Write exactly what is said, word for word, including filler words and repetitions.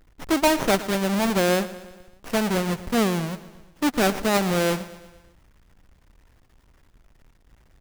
By suffering and hunger, trembling with pain, he cast onward.